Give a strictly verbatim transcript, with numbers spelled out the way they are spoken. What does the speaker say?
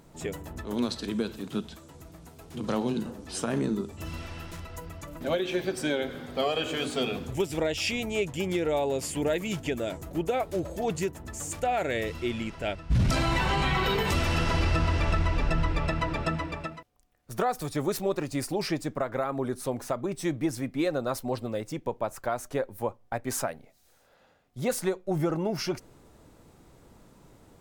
всех. У нас-то ребята идут добровольно, сами идут. Товарищи офицеры. Товарищи офицеры. Возвращение генерала Суровикина. Куда уходит старая элита? Здравствуйте! Вы смотрите и слушаете программу «Лицом к событию». Без ви пи эн нас можно найти по подсказке в описании. Если у вернувших